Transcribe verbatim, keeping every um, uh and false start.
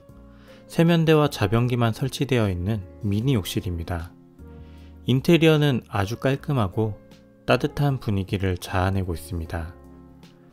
세면대와 자변기만 설치되어 있는 미니 욕실입니다. 인테리어는 아주 깔끔하고 따뜻한 분위기를 자아내고 있습니다.